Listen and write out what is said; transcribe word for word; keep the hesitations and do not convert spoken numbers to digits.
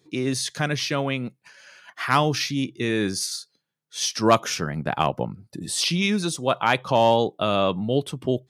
is kind of showing how she is structuring the album. She uses what I call uh, multiple